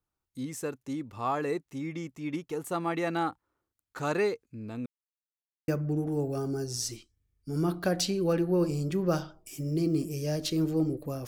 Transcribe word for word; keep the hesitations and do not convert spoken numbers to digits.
ಈ ಸರ್ತಿ ಭಾಳೇ ತೀಡಿತೀಡಿ ಕೆಲ್ಸಾ ಮಾಡ್ಯಾನ, ಖರೇ ನಂಗ್ ya bbululu obw'amazzi. Mu makkati waliwo enjuba ennene eya kyenvu omukwafu.